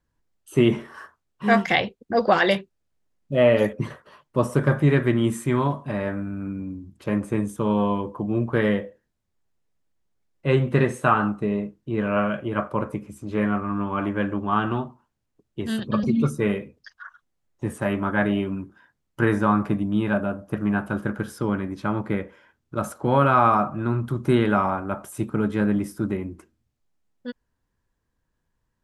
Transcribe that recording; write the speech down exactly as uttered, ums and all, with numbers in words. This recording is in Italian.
Sì, Ok, uguale. eh, posso capire benissimo, ehm, cioè in senso comunque è interessante i, ra- i rapporti che si generano a livello umano e Mm, soprattutto mm. se, se sei magari mm, preso anche di mira da determinate altre persone. Diciamo che la scuola non tutela la psicologia degli studenti.